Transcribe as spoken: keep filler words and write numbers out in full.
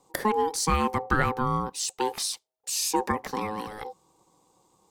couldn't say the Bible speaks super clearly on